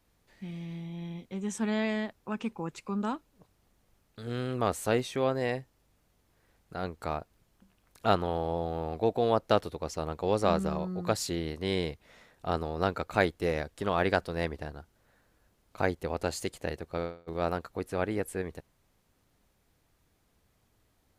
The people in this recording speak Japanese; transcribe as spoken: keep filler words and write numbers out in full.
へえ、え、で、それは結構落ち込んだ？うーん、まあ最初はね、なんか、あのー合コン終わった後とかさ、なんかわざうーわざお菓ん。子に、あのなんか書いて、昨日ありがとね、みたいな。書いて渡してきたりとか、うわ、なんかこいつ悪いやつ、みたい